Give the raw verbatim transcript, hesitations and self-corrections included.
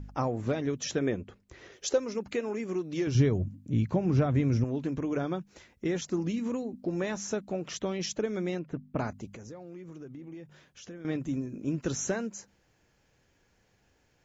ao Velho Testamento. Estamos no pequeno livro de Ageu e, como já vimos no último programa, este livro começa com questões extremamente práticas. É um livro da Bíblia extremamente interessante